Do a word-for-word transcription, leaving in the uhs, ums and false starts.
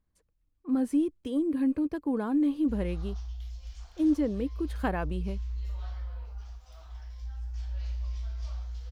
مزید تین گھنٹوں تک اڑان نہیں بھرے گی۔ انجن میں کچھ خرابی ہے۔